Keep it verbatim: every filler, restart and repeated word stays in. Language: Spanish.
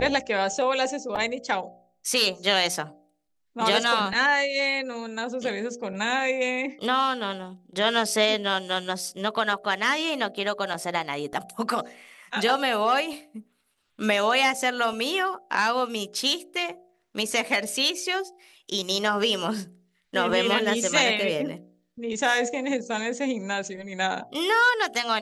Es la que va sola, hace su vaina y chao. Sí, yo eso. No Yo hablas con no, nadie, no, no socializas con nadie. no, no, no. Yo no sé, no, no, no, s- no conozco a nadie y no quiero conocer a nadie tampoco. Yo me voy, me voy a hacer lo mío, hago mi chiste, mis ejercicios y ni nos vimos. Nos Ni, ni, vemos la ni semana que sé, viene. ni sabes quiénes están en ese gimnasio, ni nada. No, no tengo